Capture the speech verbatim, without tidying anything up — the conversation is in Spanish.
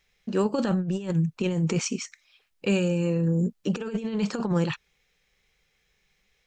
equivoco, también tienen tesis. Eh, y creo que tienen esto como de las